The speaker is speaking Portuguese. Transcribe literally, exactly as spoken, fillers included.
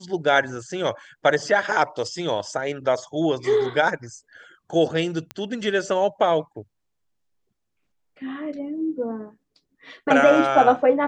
lugares assim, ó, parecia rato, assim, ó, saindo das ruas, dos lugares, correndo tudo em direção ao palco. Caramba! Mas aí, tipo, ela Pra... foi na